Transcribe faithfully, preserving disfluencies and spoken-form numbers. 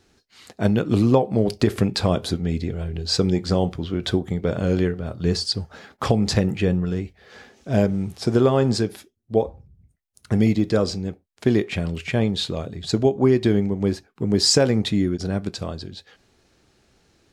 And a lot more different types of media owners. Some of the examples we were talking about earlier about lists or content generally. Um, so the lines of what the media does in the affiliate channels change slightly. So what we're doing when we're when we're selling to you as an advertiser is